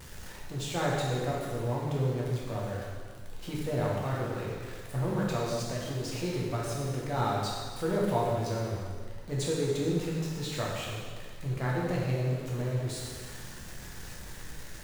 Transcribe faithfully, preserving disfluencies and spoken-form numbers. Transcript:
and strive to make up for the wrongdoing of his brother. He failed utterly, for Homer tells us that he was hated by some of the gods for no fault of his own, and so they doomed him to destruction and guided the hand of the man who